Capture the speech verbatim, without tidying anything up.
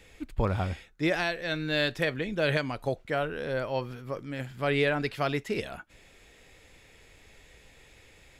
på det här? Det är en eh, tävling där hemmakockar eh, av med varierande kvalitet